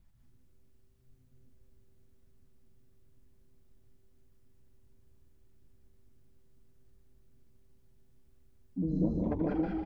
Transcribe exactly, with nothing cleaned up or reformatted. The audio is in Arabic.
بالظبط والله.